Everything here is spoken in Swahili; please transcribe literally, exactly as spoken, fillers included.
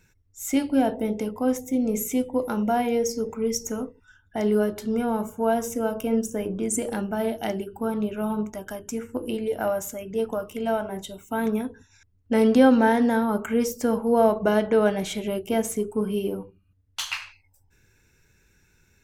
Siku ya Pentekosti ni siku ambayo Yesu Kristo aliwatumia wafuasi wake msaidizi ambaye alikuwa ni Roho Mtakatifu ili awasaidie kwa kila wanachofanya, na ndio maana Wakristo huwa bado wanasherehekea siku hiyo.